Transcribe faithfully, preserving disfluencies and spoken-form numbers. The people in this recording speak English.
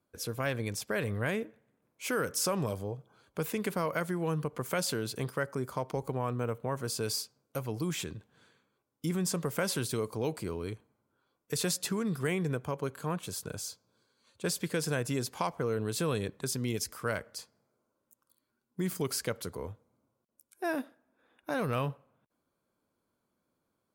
at surviving and spreading, right? Sure, at some level, but think of how everyone but professors incorrectly call Pokemon metamorphosis evolution. Even some professors do it colloquially. It's just too ingrained in the public consciousness. Just because an idea is popular and resilient doesn't mean it's correct. Leaf looks skeptical. Eh, I don't know.